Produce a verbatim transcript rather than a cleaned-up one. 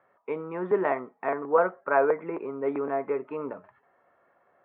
in New Zealand and work privately in the United Kingdom.